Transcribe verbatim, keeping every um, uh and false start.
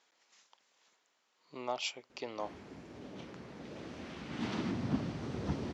наше кино